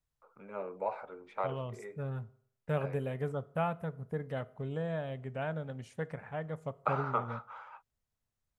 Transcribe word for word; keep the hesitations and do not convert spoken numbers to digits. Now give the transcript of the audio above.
من البحر مش عارف خلاص ايه. تا- تاخد ايوه. الأجازة بتاعتك وترجع الكلية. يا جدعان أنا مش فاكر حاجة، فكروني بقى.